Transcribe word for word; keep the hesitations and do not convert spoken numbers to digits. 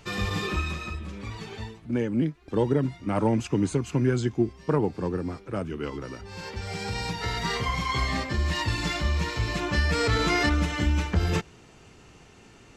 Dnevni program na romskom i srpskom jeziku prvog programa Radio Beograda.